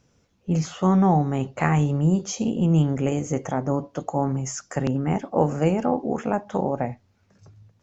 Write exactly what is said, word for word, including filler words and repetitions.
Il suo nome Kai-Michi in inglese tradotto come "screamer", ovvero urlatore.